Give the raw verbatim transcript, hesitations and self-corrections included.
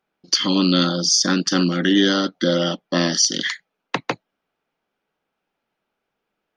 Tona Santa Maria da Base.